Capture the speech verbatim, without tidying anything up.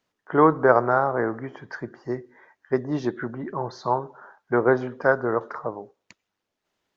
Claude Bernard et Auguste Tripier rédigent et publient ensemble le résultat de leurs travaux.